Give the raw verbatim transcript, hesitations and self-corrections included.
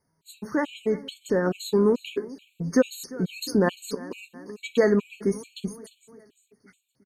Son frère et Peter sont noms de George Gusman, également testistes.